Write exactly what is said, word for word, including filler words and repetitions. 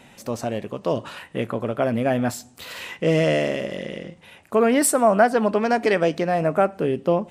とされることを、えー、心から願います。えー、このイエス様をなぜ求めなければいけないのかというと、